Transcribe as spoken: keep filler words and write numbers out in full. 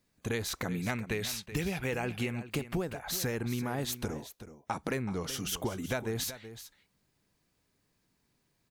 Tres caminantes, debe haber alguien que pueda ser mi maestro. Aprendo sus cualidades